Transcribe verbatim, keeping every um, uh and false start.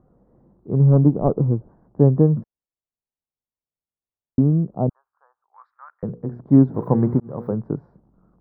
In handing out her sentence, being under stress was not an excuse for committing offences.